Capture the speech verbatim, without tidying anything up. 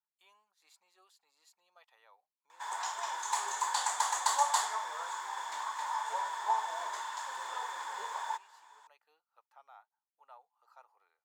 इं जिस्निजौ स्निजिस्नि मायथाइयाव सिग्रोमनायखौ होबथाना उनाव होखारहरो।